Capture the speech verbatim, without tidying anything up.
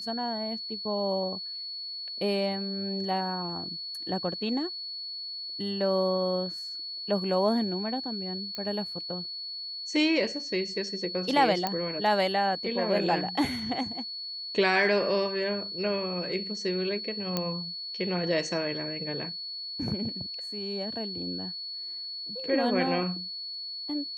persona es tipo em, la, la cortina, los, los globos de número también para las fotos. Sí, eso sí, sí, sí se Y la consigue súper vela, barato. la vela Y tipo la bengala. vela. Claro, obvio, no, imposible que no, que no haya esa vela, véngala. Sí, es re linda. Y Pero bueno, bueno, en